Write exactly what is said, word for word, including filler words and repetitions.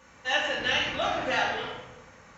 That's a nice look at that one.